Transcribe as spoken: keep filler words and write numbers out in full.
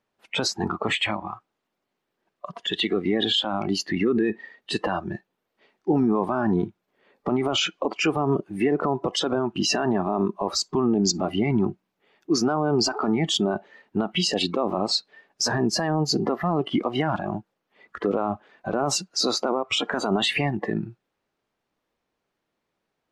wczesnego Kościoła. Od trzeciego wiersza listu Judy czytamy: Umiłowani, ponieważ odczuwam wielką potrzebę pisania wam o wspólnym zbawieniu, uznałem za konieczne napisać do was, zachęcając do walki o wiarę, która raz została przekazana świętym.